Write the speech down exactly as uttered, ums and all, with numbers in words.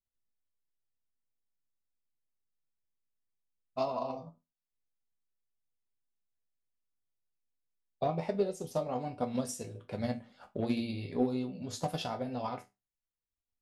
اه اه اه بحب باسم سمرة عموما كممثل كمان و... ومصطفى شعبان لو عارف.